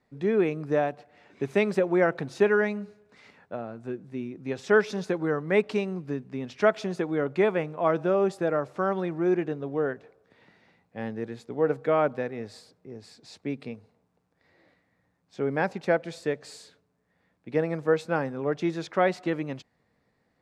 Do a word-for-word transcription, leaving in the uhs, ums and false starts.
doing that the things that we are considering, uh, the, the, the assertions that we are making, the, the instructions that we are giving are those that are firmly rooted in the Word. And it is the Word of God that is, is speaking. So in Matthew chapter six, beginning in verse nine, the Lord Jesus Christ giving instructions.